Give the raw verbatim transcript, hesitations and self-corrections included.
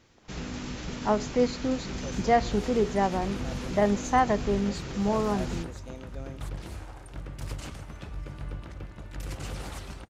Els testos ja s'utilitzaven d'ençà de temps molt antics.